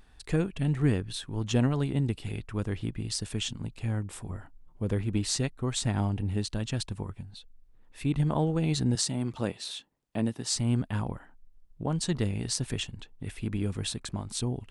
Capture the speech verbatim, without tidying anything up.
Coat and ribs will generally indicate whether he be sufficiently cared for, whether he be sick or sound in his digestive organs. Feed him always in the same place, and at the same hour. Once a day is sufficient if he be over six months old.